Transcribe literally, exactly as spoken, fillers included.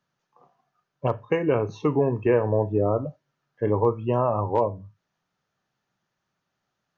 Après la Seconde Guerre mondiale, elle revient à Rome.